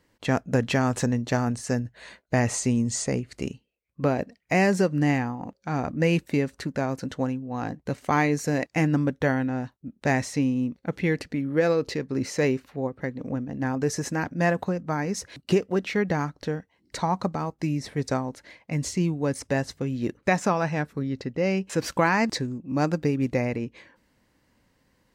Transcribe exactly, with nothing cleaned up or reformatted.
jo- the Johnson and Johnson vaccine safety. But as of now, uh, May fifth, twenty twenty-one, the Pfizer and the Moderna vaccine appear to be relatively safe for pregnant women. Now, this is not medical advice. Get with your doctor, talk about these results, and see what's best for you. That's all I have for you today. Subscribe to Mother Baby Daddy